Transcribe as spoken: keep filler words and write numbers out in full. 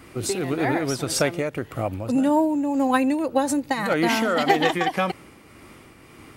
It was, it, it was a psychiatric problem, wasn't it? No, no, no. I knew it wasn't that. Are you uh, sure? I mean, if you'd come.